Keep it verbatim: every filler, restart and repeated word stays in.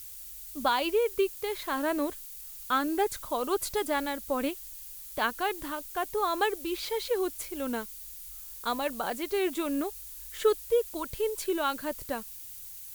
বাইরের দিকটা সারানোর আন্দাজ খরচটা জানার পরে টাকার ধাক্কা তো আমার বিশ্বাসই হচ্ছিল না! আমার বাজেটের জন্য সত্যিই কঠিন ছিল আঘাতটা।